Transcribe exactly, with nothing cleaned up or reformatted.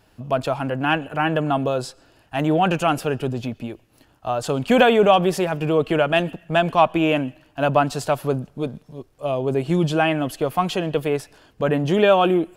a bunch of one hundred random numbers, and you want to transfer it to the G P U. Uh, so in CUDA, you'd obviously have to do a CUDA mem, mem copy and, and a bunch of stuff with, with, uh, with a huge line and obscure function interface. But in Julia, all you,